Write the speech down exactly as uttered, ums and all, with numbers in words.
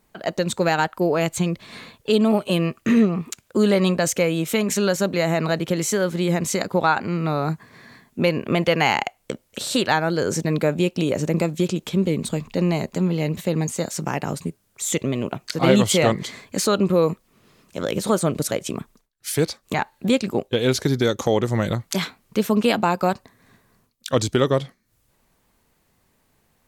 at den skulle være ret god, og jeg tænkte, endnu en udlænding, der skal i fængsel, og så bliver han radikaliseret, fordi han ser Koranen, og... men, men den er helt anderledes, så den gør virkelig, altså den gør virkelig kæmpe indtryk. Den, er, den vil jeg anbefale, man ser, så var et afsnit sytten minutter. Så det er Ej, lige til at, jeg så den på, jeg ved ikke, jeg tror, jeg så den på tre timer. Fedt. Ja, virkelig god. Jeg elsker de der korte formater. Ja, det fungerer bare godt. Og de spiller godt?